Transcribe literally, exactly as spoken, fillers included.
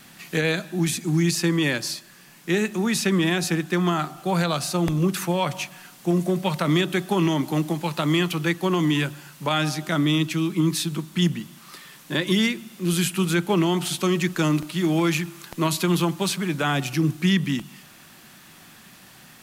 é o, o I C M S. E, o I C M S ele tem uma correlação muito forte com o comportamento econômico, com o comportamento da economia, basicamente o índice do P I B. É, e os estudos econômicos estão indicando que hoje nós temos uma possibilidade de um P I B